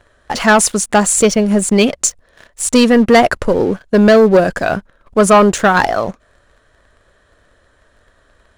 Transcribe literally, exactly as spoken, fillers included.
House was thus setting his net. Stephen Blackpool, the mill worker, was on trial.